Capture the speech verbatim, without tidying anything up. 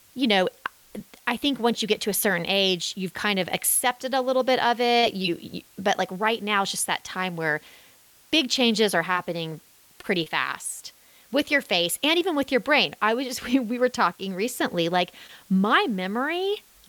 you know, I think once you get to a certain age, you've kind of accepted a little bit of it. You, you but like right now, it's just that time where big changes are happening pretty fast with your face and even with your brain. I was just, we, we were talking recently, like my memory